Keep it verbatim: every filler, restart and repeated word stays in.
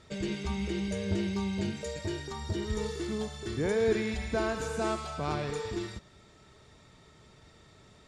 Derita sampai